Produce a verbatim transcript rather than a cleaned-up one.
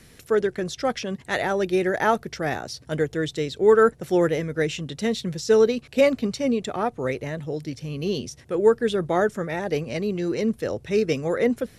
further construction at Alligator Alcatraz. Under Thursday's order, the Florida Immigration Detention Facility can continue to operate and hold detainees, but workers are barred from adding any new infill, paving, or infrastructure